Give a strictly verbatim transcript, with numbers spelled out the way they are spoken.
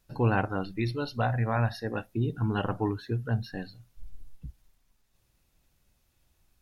La vida secular dels bisbes va arribar a la seva fi amb la Revolució Francesa.